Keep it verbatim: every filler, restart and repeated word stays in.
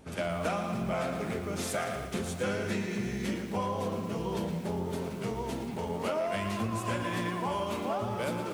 Down by the riverside to study for no more, no more. Well, it ain't steady, one, one, better